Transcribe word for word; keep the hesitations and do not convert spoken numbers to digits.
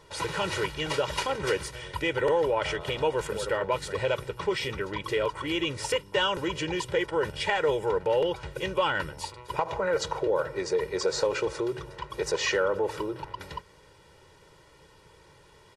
the country in the hundreds. David Orwasher came over from Starbucks to head up the push into retail, creating sit-down, read your newspaper, and chat over a bowl environments. Popcorn at its core is a, is a social food. It's a shareable food.